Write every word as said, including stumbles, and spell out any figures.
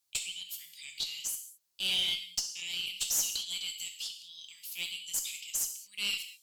everyone for practice. And I am just so delighted that people are finding this podcast supportive.